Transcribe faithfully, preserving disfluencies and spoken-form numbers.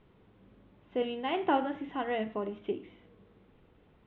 seventy nine thousand six hundred and forty six